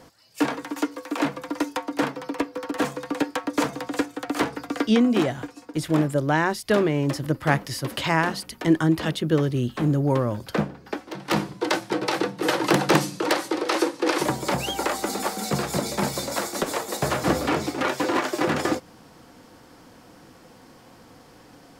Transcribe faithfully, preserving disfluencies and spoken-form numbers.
India is one of the last domains of the practice of caste and untouchability in the world.